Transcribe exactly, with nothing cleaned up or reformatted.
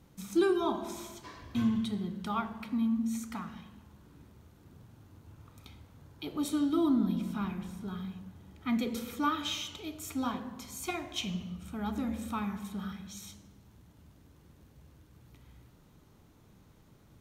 flew off into the darkening sky. It was a lonely firefly, and it flashed its light, searching for other fireflies.